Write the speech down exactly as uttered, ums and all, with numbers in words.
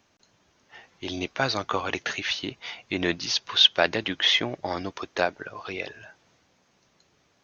Il n'est pas encore électrifié et ne dispose pas d'adduction en eau potable réelle.